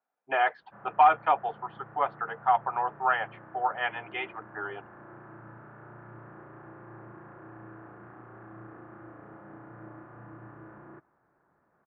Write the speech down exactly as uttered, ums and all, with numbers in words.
Next, the five couples were sequestered at Copper North Ranch for an engagement period.